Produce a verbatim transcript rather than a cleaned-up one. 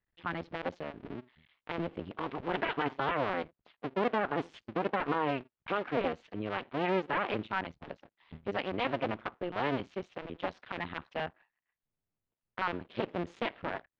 Chinese medicine. And you're thinking, oh, but what about my thyroid? But what about my, what about my pancreas? And you're like, where is that in Chinese medicine? He's like, you're never going to properly learn this system. You just kind of have to um, keep them separate.